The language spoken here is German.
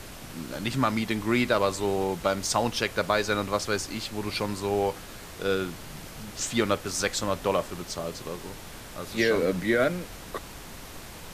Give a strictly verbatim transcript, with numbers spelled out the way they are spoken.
nicht mal Meet and Greet, aber so beim Soundcheck dabei sein und was weiß ich, wo du schon so äh, vierhundert bis sechshundert Dollar für bezahlst oder so. Also Hier, äh, Björn,